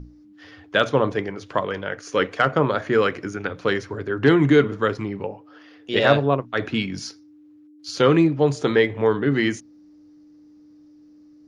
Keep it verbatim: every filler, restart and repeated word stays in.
That's what I'm thinking is probably next. Like, Capcom, I feel like, is in that place where they're doing good with Resident Evil. They yeah. have a lot of I Ps. Sony wants to make more movies.